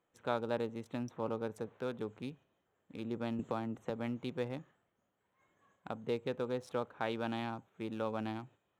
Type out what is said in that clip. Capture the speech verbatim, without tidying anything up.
इसका अगला resistance follow कर सकते हो जो कि इलेवन पॉइंट सेवेंटी पे है। अब देखें तो गए स्टॉक हाई बनाया फिर लो बनाया,